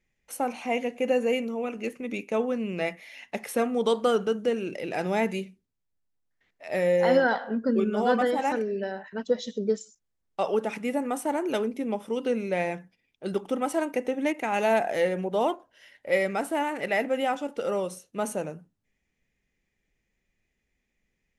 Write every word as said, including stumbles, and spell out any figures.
بيحصل حاجة كده زي ان هو الجسم بيكون اجسام مضادة ضد ال- الانواع دي. آه، ايوه، ممكن وان هو الموضوع ده مثلا، يحصل حاجات وحشه في الجسم. آه، وتحديدا مثلا لو انت المفروض ال- الدكتور مثلا كاتب لك على آه، مضاد، آه، مثلا العلبة دي عشر اقراص مثلا،